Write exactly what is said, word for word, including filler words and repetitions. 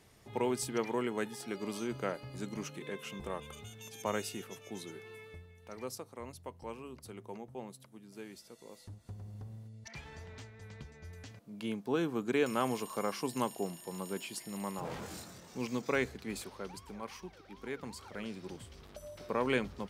Пробовать себя в роли водителя грузовика из игрушки Action Truck с парой сейфов в кузове. Тогда сохранность поклажи целиком и полностью будет зависеть от вас. Геймплей в игре нам уже хорошо знаком по многочисленным аналогам. Нужно проехать весь ухабистый маршрут и при этом сохранить груз. Управляем кнопкой